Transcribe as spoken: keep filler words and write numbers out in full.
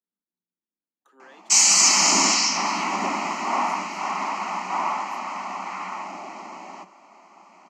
Courageous.